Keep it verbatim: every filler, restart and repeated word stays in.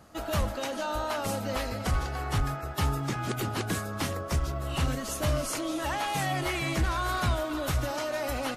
हर सांस में